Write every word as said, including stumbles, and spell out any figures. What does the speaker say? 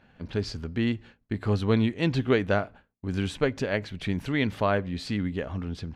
in place of the b, because when you integrate that with respect to x between three and five, you see we get one hundred seventy.